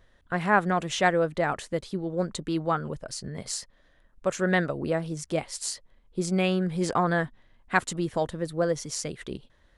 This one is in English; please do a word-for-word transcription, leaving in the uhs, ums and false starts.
I have not a shadow of doubt that he will want to be one with us in this. But remember, we are his guests. His name, his honor, have to be thought of as well as his safety.